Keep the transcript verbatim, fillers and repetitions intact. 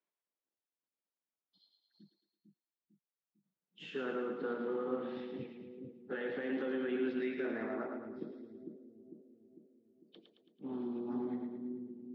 चलो तो life line तो अभी मैं यूज नहीं करने वाला। हम्म,